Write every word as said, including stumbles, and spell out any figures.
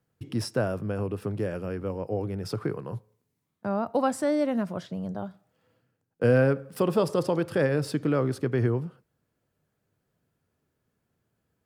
i stäv med hur det fungerar i våra organisationer. Ja, och vad säger den här forskningen då? Eh, för det första så har vi tre psykologiska behov.